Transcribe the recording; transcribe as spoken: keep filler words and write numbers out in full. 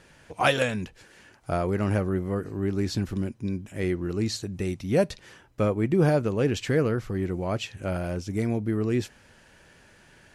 Island. Uh, we don't have a re- release information, a release date yet, but we do have the latest trailer for you to watch uh, as the game will be released